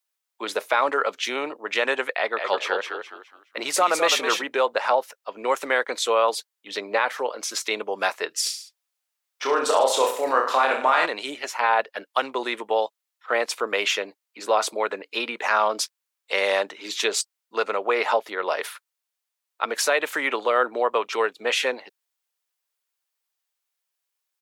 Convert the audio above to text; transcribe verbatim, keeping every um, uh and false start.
who is the founder of June Regenerative Agriculture, Agriculture. and he's, he's on a mission, on a mission to rebuild the health of North American soils using natural and sustainable methods. Jordan's also a former client of mine, and he has had an unbelievable transformation. He's lost more than eighty pounds, and he's just living a way healthier life. I'm excited for you to learn more about Jordan's mission,